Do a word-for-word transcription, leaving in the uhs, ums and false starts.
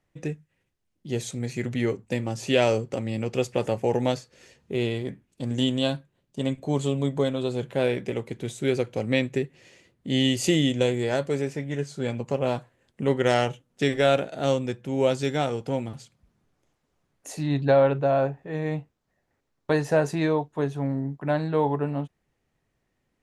y eso me sirvió demasiado. También otras plataformas eh, en línea tienen cursos muy buenos acerca de, de lo que tú estudias actualmente. Y sí, la idea pues es seguir estudiando para lograr llegar a donde tú has llegado, Tomás. Sí, la verdad, eh, pues ha sido pues un gran logro, ¿no?